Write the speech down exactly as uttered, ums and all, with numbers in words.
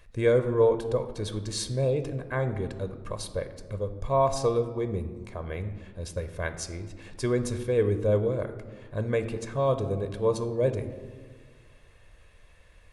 The overwrought doctors were dismayed and angered at the prospect of a parcel of women coming, as they fancied, to interfere with their work, and make it harder than it was already.